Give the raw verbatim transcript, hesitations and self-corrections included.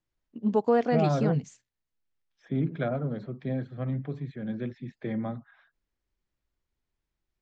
un poco de Claro, religiones. sí, claro, eso tiene, eso son imposiciones del sistema